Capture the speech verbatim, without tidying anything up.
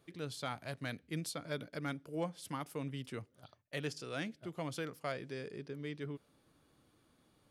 udviklet sig, at man, indsa- at, at man bruger smartphone-video ja. alle steder, ikke? Du ja. kommer selv fra et, et, et mediehus.